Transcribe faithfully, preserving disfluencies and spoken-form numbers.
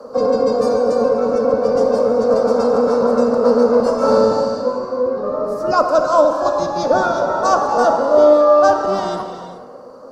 Flattern auf und in die Höhe, macht